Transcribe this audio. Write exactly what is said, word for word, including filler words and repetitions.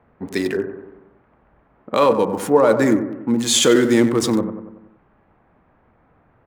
from theater. Oh, but before I do, let me just show you the inputs on the